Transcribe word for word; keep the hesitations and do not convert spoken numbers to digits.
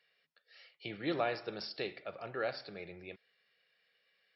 He realized the mistake of underestimating the